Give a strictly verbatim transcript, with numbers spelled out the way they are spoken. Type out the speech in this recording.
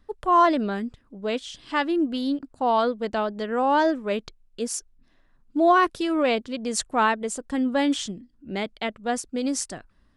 Parliament, which, having been called without the royal writ, is more accurately described as a convention, met at Westminster.